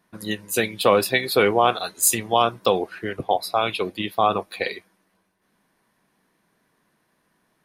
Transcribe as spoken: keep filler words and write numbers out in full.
陳賢正在清水灣銀線灣道勸學生早啲返屋企